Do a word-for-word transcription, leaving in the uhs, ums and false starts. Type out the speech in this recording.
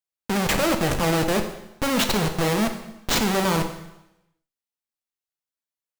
When Clovis, however, finished his grin, she went on.